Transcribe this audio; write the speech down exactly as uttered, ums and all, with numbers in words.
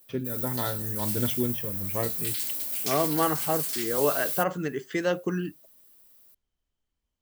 شيلني قال لها احنا ما عندناش ونش ولا مش عارف ايه. اه بمعنى حرفي. هو تعرف ان الافيه ده كل